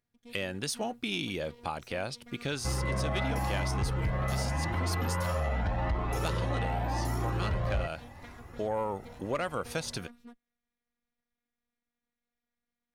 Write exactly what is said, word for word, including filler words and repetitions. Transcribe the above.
And this won't be a podcast because it's a video cast this week because it's Christmas time, or the holidays, or Hanukkah, or whatever festive.